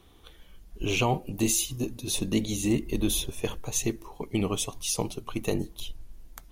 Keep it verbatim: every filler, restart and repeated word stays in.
Jean décide de se déguiser et de se faire passer pour une ressortissante britannique.